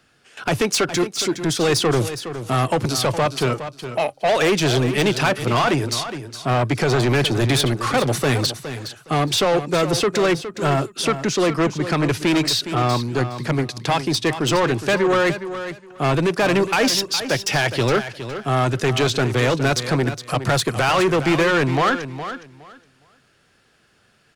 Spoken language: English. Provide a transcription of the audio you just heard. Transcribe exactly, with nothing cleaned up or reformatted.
I think Cirque du, Cirque du Soleil sort of uh, opens itself up to all, all ages and any type of an audience, uh, because, as you mentioned, they do some incredible things. Um, so uh, the Cirque du, Soleil, uh, Cirque du Soleil group will be coming to Phoenix. Um, they're coming to the Talking Stick Resort in February. Uh, then they've got a new ice spectacular uh, that they've just unveiled, and that's coming to uh, Prescott Valley. They'll be there in March.